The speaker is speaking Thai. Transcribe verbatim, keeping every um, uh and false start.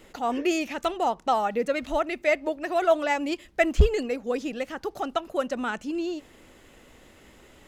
ของดีค่ะต้องบอกต่อเดี๋ยวจะไปโพสต์ใน Facebook นะคะว่าโรงแรมนี้เป็นที่หนึ่งในหัวหินเลยค่ะทุกคนต้องควรจะมาที่นี่